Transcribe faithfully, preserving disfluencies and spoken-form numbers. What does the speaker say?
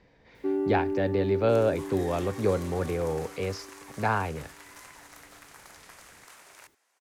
อยากจะ deliver ไอ้ตัวรถยนต์โมเดล S ได้เนี่ย